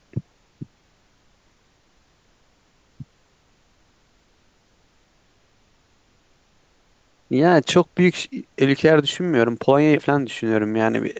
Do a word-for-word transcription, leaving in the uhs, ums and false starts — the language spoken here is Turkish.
Ya çok büyük ülkeler düşünmüyorum. Polonya'yı falan düşünüyorum yani. Bir